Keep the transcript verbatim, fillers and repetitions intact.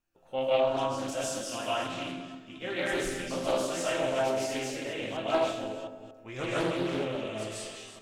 Qualcomm Constant Assessments five G, the areas of most cycle space today and much more. We hope you will